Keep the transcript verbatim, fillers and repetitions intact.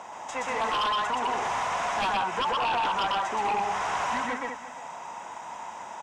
Sit in my tool. Now, if you don't have my tool, you can get